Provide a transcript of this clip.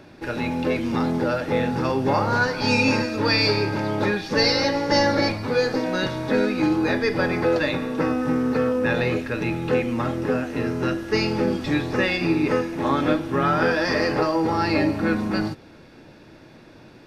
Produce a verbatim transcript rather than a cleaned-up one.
Kalikimaka is Hawaii's way to send Merry Christmas to you. Everybody sing. Mele Kalikimaka is the thing to say on a bright Hawaiian Christmas.